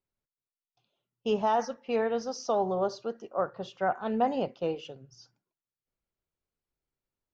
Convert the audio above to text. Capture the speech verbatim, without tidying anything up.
He has appeared as a soloist with the orchestra on many occasions.